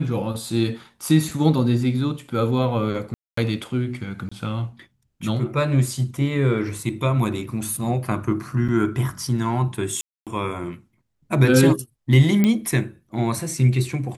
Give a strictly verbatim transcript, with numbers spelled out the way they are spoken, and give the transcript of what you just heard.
Genre, c'est, tu sais, souvent dans des exos, tu peux avoir euh, comparé des trucs euh, comme ça. Tu peux Non? pas nous citer, euh, je sais pas moi, des constantes un peu plus euh, pertinentes sur... euh, Ah bah tiens, Euh, les limites, en... ça c'est une question pour